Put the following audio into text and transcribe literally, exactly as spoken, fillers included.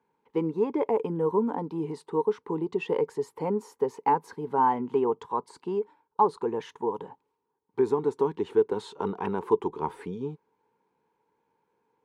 Wenn jede Erinnerung an die historisch-politische Existenz des Erzrivalen Leo Trotzki ausgelöscht wurde. Besonders deutlich wird das an einer Fotografie,